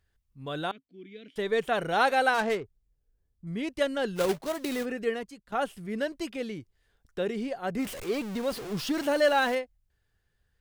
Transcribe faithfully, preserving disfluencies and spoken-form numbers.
मला कुरिअर सेवेचा राग आला आहे. मी त्यांना लवकर डिलिव्हरी देण्याची खास विनंती केली, तरीही आधीच एक दिवस उशीर झालेला आहे!